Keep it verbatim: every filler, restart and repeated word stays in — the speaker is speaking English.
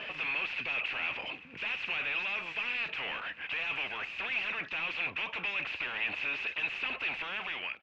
the most about travel. That's why they love Viator. They have over three hundred thousand bookable experiences and something for everyone.